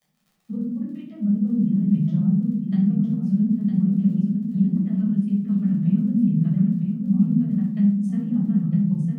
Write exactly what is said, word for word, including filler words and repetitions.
ஒரு குறிப்பிட்ட வடிவம் என்னவென்றால் தகவல் சுதந்திர ஒழுங்கில் எந்த தகவல் சேர்க்கப்பட வேண்டும் என்பதை சரியாக